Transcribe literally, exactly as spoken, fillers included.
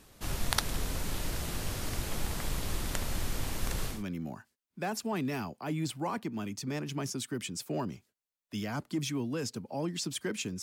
Anymore. That's why now I use Rocket Money to manage my subscriptions for me. The app gives you a list of all your subscriptions